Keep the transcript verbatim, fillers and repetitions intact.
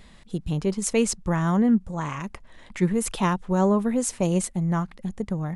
He painted his face brown and black, drew his cap well over his face, and knocked at the door.